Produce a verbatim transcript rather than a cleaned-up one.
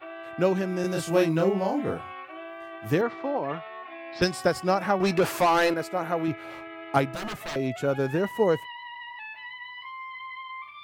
know him in this way no longer. Therefore, since that's not how we define, that's not how we identify each other, therefore, if